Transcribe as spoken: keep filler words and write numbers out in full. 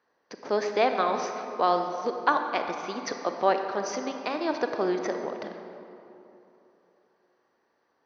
to close their mouths while look out at the sea to avoid consuming any of the polluted water.